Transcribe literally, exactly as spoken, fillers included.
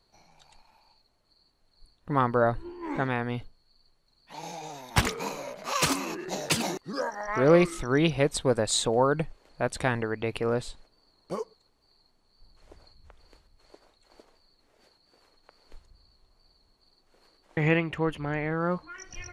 Come on, bro. Come at me. Really? Three hits with a sword? That's kind of ridiculous. You're heading towards my arrow?